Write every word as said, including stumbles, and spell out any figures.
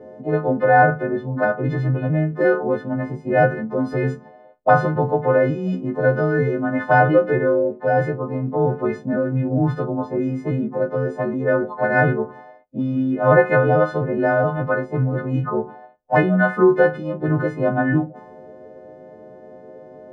quiero comprar, pero es un capricho simplemente o es una necesidad. Entonces paso un poco por ahí y trato de manejarlo, pero cada cierto tiempo pues me doy mi gusto, como se dice, y trato de salir a buscar algo. Y ahora que hablaba sobre helados, me parece muy rico. Hay una fruta aquí en Perú que se llama luco.